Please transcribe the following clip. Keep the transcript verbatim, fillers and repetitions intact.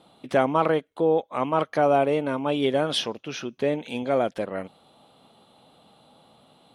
eta hamarreko hamarkadaren amaieran sortu zuten Ingalaterran.